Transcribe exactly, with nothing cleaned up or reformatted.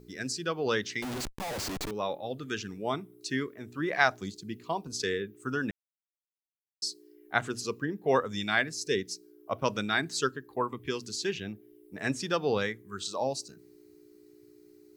the N C double A changed its policy to allow all Division one, two, and three athletes to be compensated for their names after the Supreme Court of the United States upheld the Ninth Circuit Court of Appeals decision in N C double A versus Alston.